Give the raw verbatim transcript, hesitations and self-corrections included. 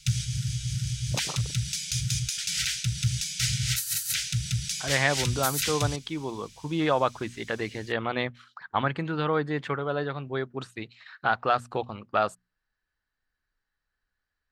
আরে হ্যাঁ বন্ধু, আমি তো মানে কি বলবো, খুবই অবাক হয়েছি এটা দেখে যে মানে আমার কিন্তু ধরো ওই যে ছোটবেলায় যখন বইয়ে পড়ছি, ক্লাস কখন ক্লাস